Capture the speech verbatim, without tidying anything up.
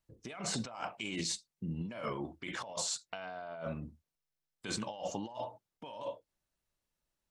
The answer to that is no, because um, there's an awful lot, but